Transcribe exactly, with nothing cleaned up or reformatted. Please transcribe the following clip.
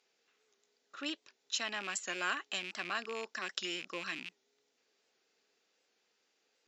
Crepe chana masala and tamago kake gohan.